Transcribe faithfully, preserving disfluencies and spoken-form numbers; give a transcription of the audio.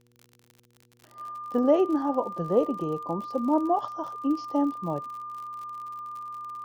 De leden hawwe op de ledegearkomste meinsmochtich ynstemd mei it